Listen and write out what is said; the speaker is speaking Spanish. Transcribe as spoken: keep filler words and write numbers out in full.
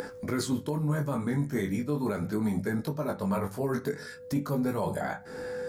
resultó nuevamente herido durante un intento para tomar Fort Ticonderoga.